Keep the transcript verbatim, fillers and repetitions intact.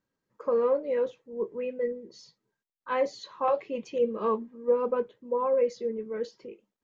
Colonials women's ice hockey team of Robert Morris University.